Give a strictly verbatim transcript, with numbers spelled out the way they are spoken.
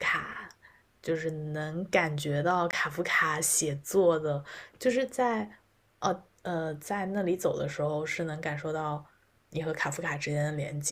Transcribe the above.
卡就是能感觉到卡夫卡写作的，就是在呃呃在那里走的时候是能感受到你和卡夫卡之间的连接。